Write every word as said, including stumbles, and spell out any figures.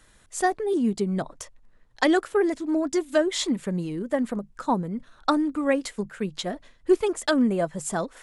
Certainly you do not. I look for a little more devotion from you than from a common, ungrateful creature who thinks only of herself.